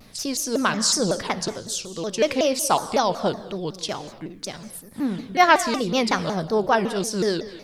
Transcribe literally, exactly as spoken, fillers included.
其实蛮适合看这本书的，我觉得可以少掉很多焦虑这样子。嗯，因为它其实里面讲了很多关于就是